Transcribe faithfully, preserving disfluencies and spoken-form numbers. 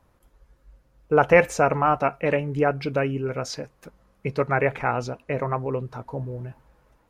La terza armata era in viaggio da Il Raset, e tornare a casa era una volontà comune.